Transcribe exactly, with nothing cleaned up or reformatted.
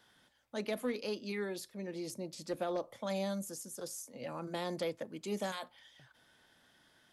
like every eight years, communities need to develop plans. This is a, you know, a mandate that we do that.